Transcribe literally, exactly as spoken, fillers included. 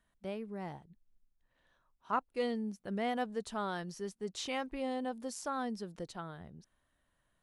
They read, Hopkins, the man of the times, is the champion of the signs of the times.